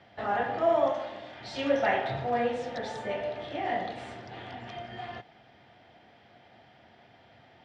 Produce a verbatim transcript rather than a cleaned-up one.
pot of gold, she would buy toys for sick kids.